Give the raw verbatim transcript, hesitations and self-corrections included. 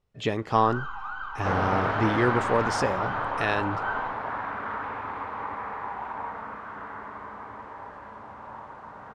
Gen Con uh, the year before the sale, and